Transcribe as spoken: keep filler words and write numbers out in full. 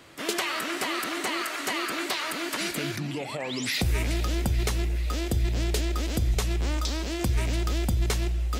and do the Harlem Shake.